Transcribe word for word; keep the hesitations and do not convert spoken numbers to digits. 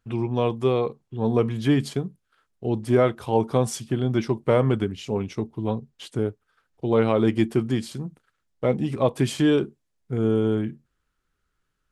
durumlarda kullanılabileceği için o diğer kalkan skillini de çok beğenmediğim için oyunu çok kullan işte kolay hale getirdiği için ben ilk ateşi e,